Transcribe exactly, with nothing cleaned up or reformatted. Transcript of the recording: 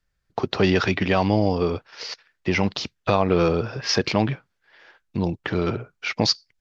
côtoyer régulièrement euh, des gens qui parlent euh, cette langue. Donc, euh, je pense